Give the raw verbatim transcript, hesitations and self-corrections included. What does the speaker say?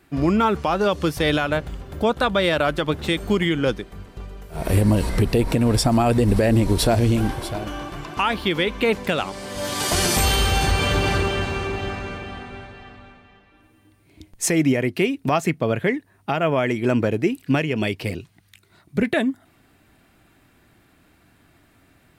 முன்னாள் பாதுகாப்பு செயலாளர் கோத்தாபய ராஜபக்சே கூறியுள்ளது. ஆகியவை கேட்கலாம். செய்தி அறிக்கை வாசிப்பவர்கள் அறவாளி இளம்பருதி, மரிய மைக்கேல். பிரிட்டன்